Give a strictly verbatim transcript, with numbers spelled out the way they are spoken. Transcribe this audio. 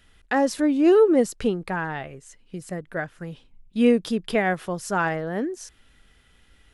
"As for you, Miss Pink Eyes," he said gruffly, "you keep careful silence."